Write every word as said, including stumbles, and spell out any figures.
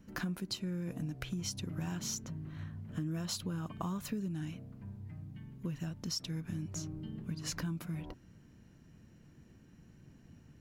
comforter and the peace to rest, and rest well all through the night without disturbance or discomfort.